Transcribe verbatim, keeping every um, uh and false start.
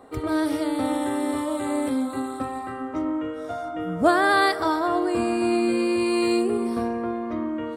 my hand. Why are we